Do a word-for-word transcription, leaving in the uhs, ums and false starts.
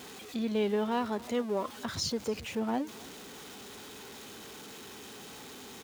Il est le rare témoin architectural.